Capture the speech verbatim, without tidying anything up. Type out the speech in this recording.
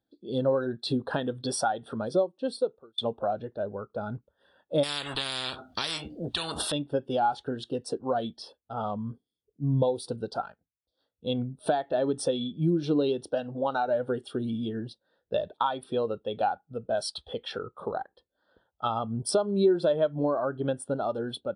in order to kind of decide for myself, just a personal project I worked on. And uh, I don't think that the Oscars gets it right um, most of the time. In fact, I would say usually it's been one out of every three years that I feel that they got the best picture correct. Um, some years I have more arguments than others, but